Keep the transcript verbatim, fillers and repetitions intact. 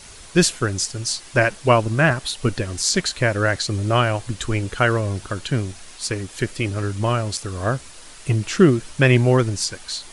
This, for instance, that while the maps put down six cataracts in the Nile between Cairo and Khartoum, say fifteen hundred miles there are, in truth many more than six.